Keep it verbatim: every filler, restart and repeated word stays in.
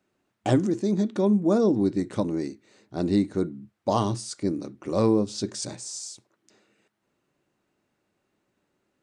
Everything had gone well with the economy, and he could bask in the glow of success.